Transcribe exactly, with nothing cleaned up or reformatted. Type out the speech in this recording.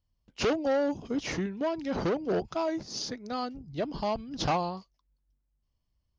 早我去荃灣嘅享和街食晏飲下午茶